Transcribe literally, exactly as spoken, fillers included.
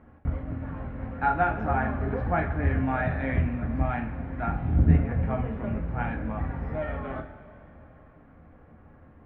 At that time, it was quite clear in my own mind that thing had come from the planet Mars.